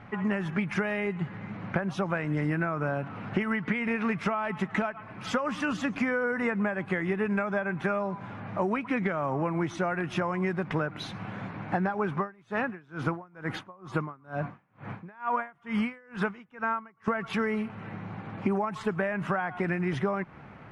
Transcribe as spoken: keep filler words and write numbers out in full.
Biden has betrayed Pennsylvania, you know that. He repeatedly tried to cut Social Security and Medicare. You didn't know that until a week ago when we started showing you the clips. And that was Bernie Sanders is the one that exposed him on that. Now, after years of economic treachery, he wants to ban fracking, and he's going